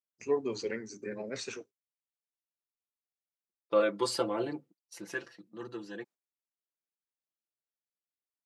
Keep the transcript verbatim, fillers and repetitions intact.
لورد اوف ذا رينجز دي انا نفسي اشوف. طيب بص يا معلم، سلسله لورد اوف ذا رينجز